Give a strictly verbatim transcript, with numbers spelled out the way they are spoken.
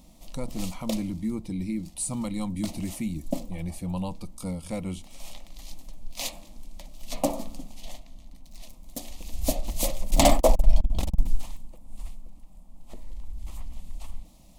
كاتل محمل البيوت اللي هي بتسمى اليوم بيوت ريفية، يعني في مناطق خارج